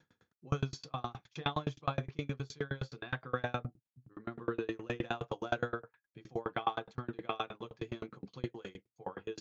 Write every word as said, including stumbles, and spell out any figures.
was uh, challenged by the king of Assyria, Sennacherib. Remember that he laid out the letter before God, turned to God, and looked to him completely for his